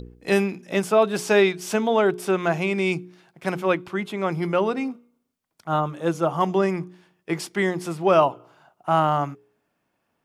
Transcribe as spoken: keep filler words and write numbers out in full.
And, and so I'll just say, similar to Mahaney, I kind of feel like preaching on humility um, is a humbling experience as well. Um,